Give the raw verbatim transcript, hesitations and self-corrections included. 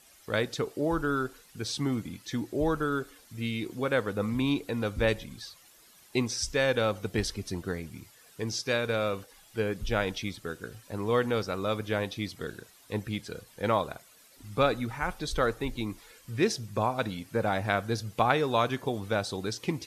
right? To order the smoothie, to order the whatever, the meat and the veggies, instead of the biscuits and gravy, instead of the giant cheeseburger. And Lord knows I love a giant cheeseburger and pizza and all that. But you have to start thinking, this body that I have, this biological vessel, this container,